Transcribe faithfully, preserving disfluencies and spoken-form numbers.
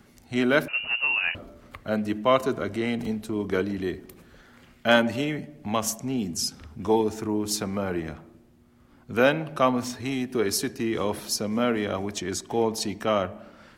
he left and departed again into Galilee, and he must needs go through Samaria. Then cometh he to a city of Samaria, which is called Sychar,